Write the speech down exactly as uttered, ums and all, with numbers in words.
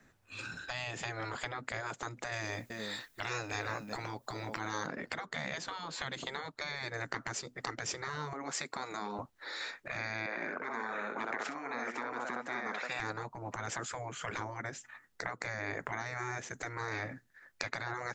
Sí, sí, me imagino que es bastante eh, grande, ¿no? Como, como para... Creo que eso se originó que en el campesi- campesinado o algo así cuando eh, bueno, la persona necesitaba bastante energía, ¿no? Como para hacer su- sus labores. Creo que por ahí va ese tema de que crearon